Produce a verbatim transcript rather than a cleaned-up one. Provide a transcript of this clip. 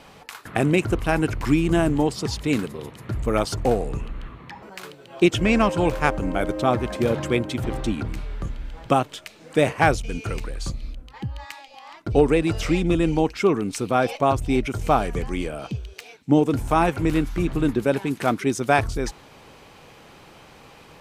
and make the planet greener and more sustainable for us all. It may not all happen by the target year twenty fifteen, but there has been progress. Already three million more children survive past the age of five every year. More than five million people in developing countries have access